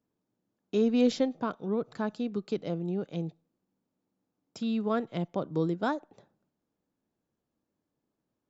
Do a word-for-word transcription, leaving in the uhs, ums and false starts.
Aviation Park Road Kaki Bukit Avenue and T One Airport Boulevard